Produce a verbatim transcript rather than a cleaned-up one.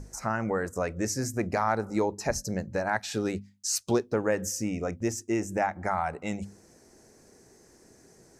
time where it's like, this is the God of the Old Testament that actually split the Red Sea. Like, this is that God. And